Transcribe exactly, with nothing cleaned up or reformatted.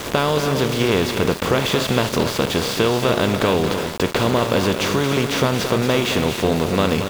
thousands of years for the precious metals such as silver and gold to come up as a truly transformational form of money.